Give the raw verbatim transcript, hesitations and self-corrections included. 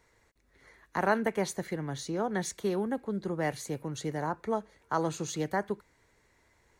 Arran d'aquesta afirmació nasqué una controvèrsia considerable a la societat ucraïnesa.